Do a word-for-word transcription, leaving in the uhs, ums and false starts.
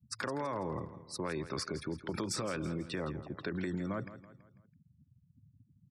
скрывала свои, так сказать, вот потенциальную тягу к употреблению напитков.